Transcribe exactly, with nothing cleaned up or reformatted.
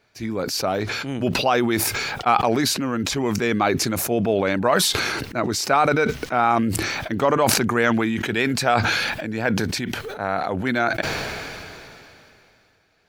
let's say, mm. will play with uh, a listener and two of their mates in a four-ball Ambrose. Uh, we started it um, and got it off the ground where you could enter and you had to tip uh, a winner.